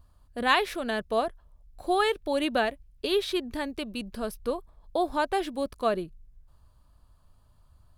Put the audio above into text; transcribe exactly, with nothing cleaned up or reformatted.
রায় শোনার পর খোয়ের পরিবার এই সিদ্ধান্তে বিধ্বস্ত ও হতাশ বোধ করে।